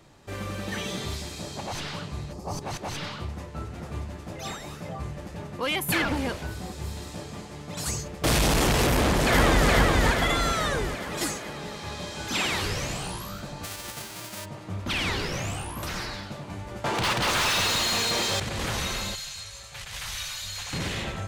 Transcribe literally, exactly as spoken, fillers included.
お安いご用。